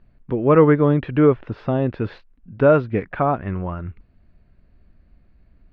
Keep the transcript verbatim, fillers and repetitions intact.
But what are we going to do if the scientist does get caught in one?